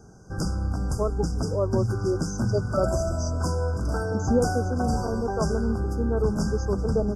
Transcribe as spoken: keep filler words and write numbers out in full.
For booking or more details, check the description. If you are facing any kind of problem in booking a room in this hotel, then